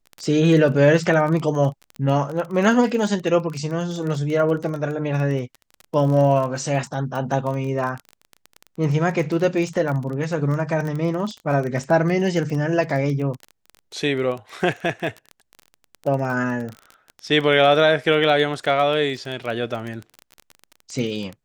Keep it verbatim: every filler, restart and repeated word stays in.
Sí, lo peor es que la mami como, no, no- menos mal que no se enteró porque si no nos, nos hubiera vuelto a mandar la mierda de cómo que se gastan tanta comida. Y encima que tú te pediste la hamburguesa con una carne menos para gastar menos y al final la cagué yo. Sí, bro. Toma. Sí, porque la otra vez creo que la habíamos cagado y se rayó también. Sí.